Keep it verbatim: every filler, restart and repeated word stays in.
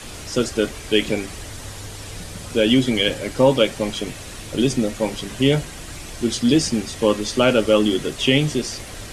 such that they can, they're using a, a callback function, a listener function here, which listens for the slider value that changes